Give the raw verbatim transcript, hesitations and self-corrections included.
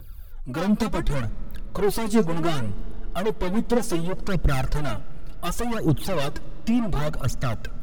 ग्रंथ पठण, क्रूसाचे गुणगान आणि पवित्र संयुक्त प्रार्थना असे या उत्सवात तीन भाग असतात.